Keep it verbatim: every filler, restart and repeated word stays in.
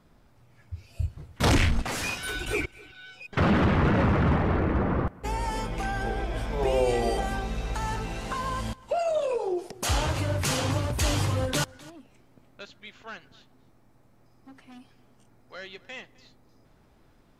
Let's be friends. Okay. Where are your pants?